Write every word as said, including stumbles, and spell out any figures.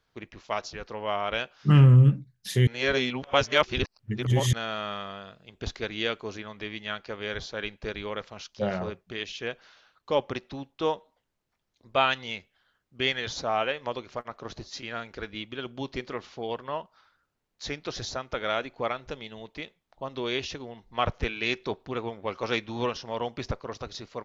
quelli più facili da trovare, mm, sì, neri lupa in, sì, sì. in pescheria, così non devi neanche avere, sai, l'interiore fa schifo del pesce, copri tutto, bagni bene il sale in modo che fa una crosticina incredibile, lo butti dentro il forno, centosessanta gradi, quaranta minuti, quando esce con un martelletto oppure con qualcosa di duro, insomma rompi sta crosta che si forma